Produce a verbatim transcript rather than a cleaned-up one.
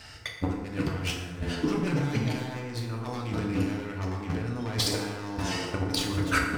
And they're a little bit about you guys, you know, how long you've been together, how long you've been in the lifestyle, and what's your